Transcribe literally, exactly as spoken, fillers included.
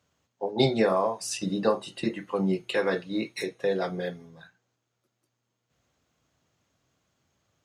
On ignore si l'identité du premier cavalier était la même.